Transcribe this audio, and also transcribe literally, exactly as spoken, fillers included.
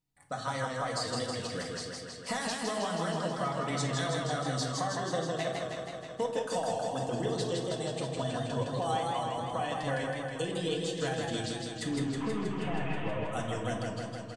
The higher prices and interest rates. Cash flow on rental properties in Allentown is harder than ever. Book a call with the Real Estate Financial Planner to apply our proprietary eighty-eight strategies to improve cash flow on your rental.